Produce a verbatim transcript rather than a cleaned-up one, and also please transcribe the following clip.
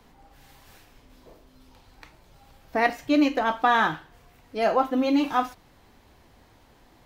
Fair skin itu apa? Ya, yeah, what's the meaning of